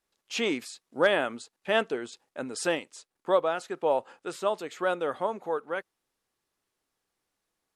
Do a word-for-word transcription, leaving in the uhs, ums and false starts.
Chiefs, Rams, Panthers, and the Saints. Pro basketball, the Celtics ran their home court record.